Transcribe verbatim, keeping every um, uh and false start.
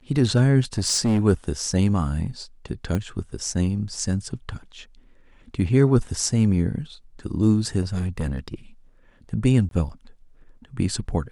He desires to see with the same eyes, to touch with the same sense of touch, to hear with the same ears, to lose his identity, to be enveloped, to be supported.